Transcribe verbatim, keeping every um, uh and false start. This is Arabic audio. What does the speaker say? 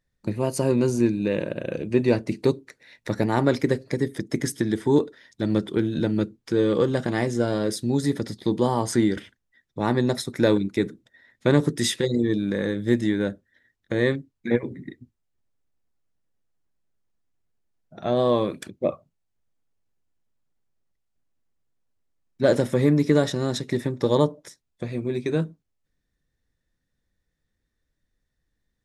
كان في واحد صاحبي منزل آه، فيديو على التيك توك. فكان عمل كده، كاتب في التكست اللي فوق: لما تقول لما تقول لك انا عايزه سموزي فتطلب لها عصير، وعامل نفسه كلاون كده. فانا كنتش فاهم الفيديو ده. فاهم. اه. ف- لا، طب فهمني كده عشان انا شكلي فهمت غلط، فهمولي كده.